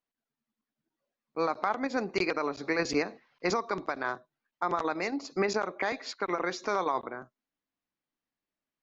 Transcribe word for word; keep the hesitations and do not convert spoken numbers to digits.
La part més antiga de l'església és el campanar, amb elements més arcaics que la resta de l'obra.